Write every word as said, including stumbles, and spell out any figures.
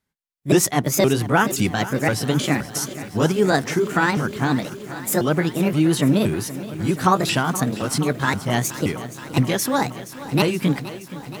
This episode is brought to you by Progressive Insurance. Whether you love true crime or comedy, celebrity interviews or news, you call the shots on what's in your podcast queue. And guess what? Now you can...